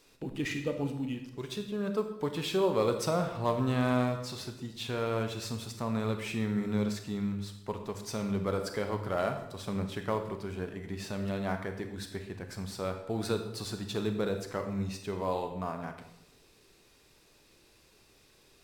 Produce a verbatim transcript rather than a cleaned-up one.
potěšit a povzbudit? Určitě mě to potěšilo velice, hlavně co se týče, že jsem se stal nejlepším juniorským sportovcem Libereckého kraje. To jsem nečekal, protože i když jsem měl nějaké ty úspěchy, tak jsem se pouze, co se týče Liberecka, umísťoval na nějaké